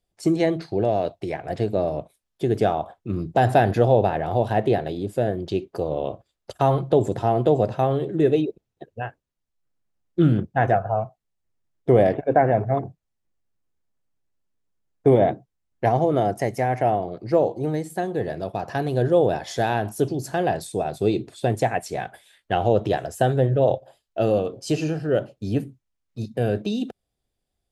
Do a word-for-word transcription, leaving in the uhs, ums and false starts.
今天除了点了这个这个叫嗯拌饭之后吧，然后还点了一份这个汤，豆腐汤，豆腐汤略微有点辣。嗯，大酱汤，对，这个大酱汤。对，然后呢，再加上肉，因为三个人的话，他那个肉呀是按自助餐来算，所以不算价钱。然后点了三份肉，呃，其实是一一呃第一